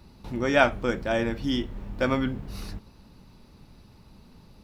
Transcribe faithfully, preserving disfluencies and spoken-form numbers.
ผมก็อยากเปิดใจนะพี่แต่มันเป็น